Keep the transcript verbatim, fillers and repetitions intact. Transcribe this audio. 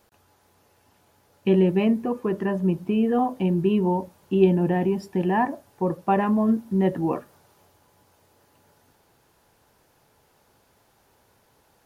El evento fue transmitido en vivo y en horario estelar por Paramount Network.